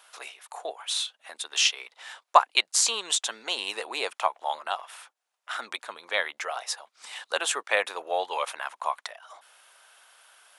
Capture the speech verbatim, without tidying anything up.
"Of course," answered the shade, "but it seems to me that we have talked long enough. I'm becoming very dry, so let us repair to the Waldorf and have a cocktail."